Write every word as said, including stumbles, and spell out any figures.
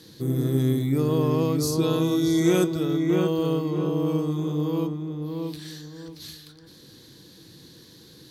يا سيدنا